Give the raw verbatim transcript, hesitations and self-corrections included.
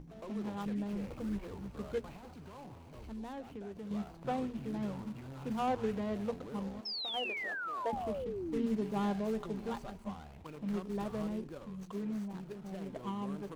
in her unknown finger with the dip. And now she was in a strange land. She hardly dared look upon one side of her, lest she should see the diabolical blackness in his leathernate and grinning at her with arms